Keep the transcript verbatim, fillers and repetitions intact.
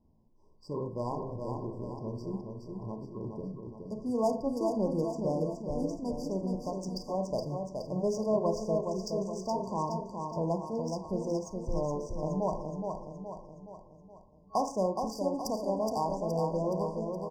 So with that, with that, with that, attention, attention, have a great day. If you liked what you heard here today, please make sure to hit that subscribe button and visit our website, features dot com, for lectures, quizzes, polls, and more, and more, and more, and more. Also, be sure to check out our apps that are available